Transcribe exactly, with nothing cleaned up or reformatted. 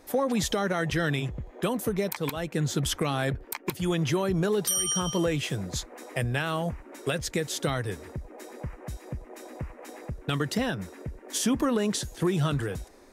Before we start our journey, don't forget to like and subscribe if you enjoy military compilations. And now, let's get started. Number ten. Superlynx three hundred.